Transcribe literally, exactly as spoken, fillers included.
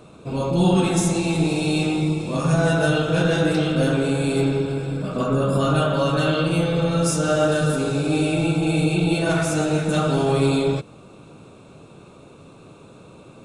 وطور سينين وهذا البلد الأمين لقد خلقنا الإنسان في أحسن تقويم